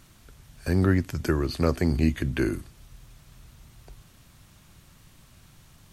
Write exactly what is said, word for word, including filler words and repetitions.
angry that there was nothing he could do.